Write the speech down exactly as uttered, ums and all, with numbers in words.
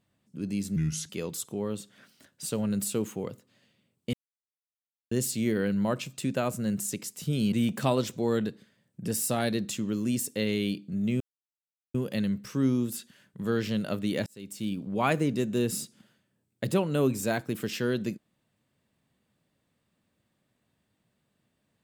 with these new scaled scores, so on and so forth. In this year, in March of two thousand sixteen, the College Board decided to release a new and improved version of the S A T. Why they did this, I don't know exactly for sure. The